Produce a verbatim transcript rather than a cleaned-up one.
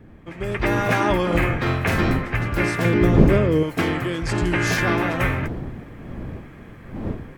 Midnight hour, just when my love begins to shine.